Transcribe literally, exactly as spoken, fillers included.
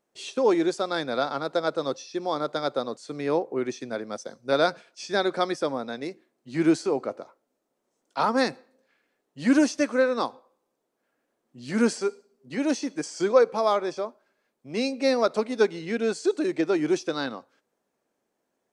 人を許さないなら、あなた方の父もあなた方の罪をお許しになりません。だから、父なる神様は何？許すお方。アメン。許してくれるの。許す。許しってすごいパワーあるでしょ？人間は時々許すというけど許してないの。